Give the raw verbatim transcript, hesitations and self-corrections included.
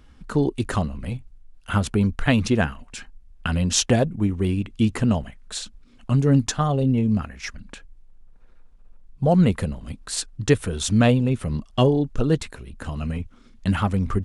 economy has been painted out, and instead we read economics under entirely new management. Modern economics differs mainly from old political economy in having